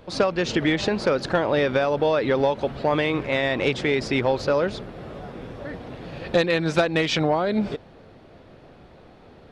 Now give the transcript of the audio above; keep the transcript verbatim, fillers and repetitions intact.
Wholesale distribution, so it's currently available at your local plumbing and H V A C wholesalers. And, and is that nationwide?